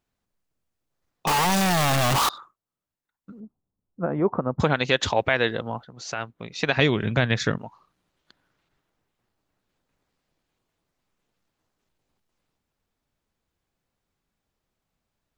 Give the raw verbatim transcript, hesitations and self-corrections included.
啊，那有可能碰上那些朝拜的人吗？什么三不？现在还有人干这事儿吗？